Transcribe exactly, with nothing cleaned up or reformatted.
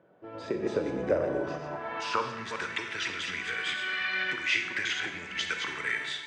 sense limitar-los. Somnis de totes les mides, projectes comuns de progrés.